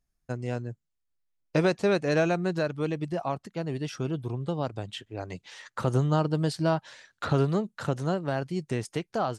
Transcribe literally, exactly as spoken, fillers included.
Yani yani evet, evet, el alem ne der böyle, bir de artık yani bir de şöyle durumda var bence, yani kadınlarda mesela kadının kadına verdiği destek de az.